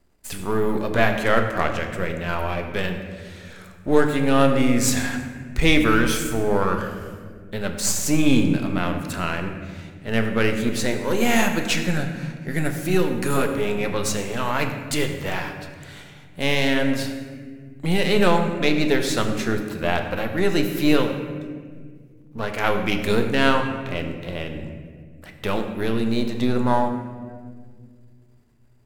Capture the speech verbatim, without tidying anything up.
through a backyard project right now. I've been working on these pavers for an obscene amount of time, and everybody keeps saying, well, yeah, but you're gonna you're gonna feel good being able to say, you know, I did that. And you know, maybe there's some truth to that, but I really feel like I would be good now, and and I don't really need to do them all.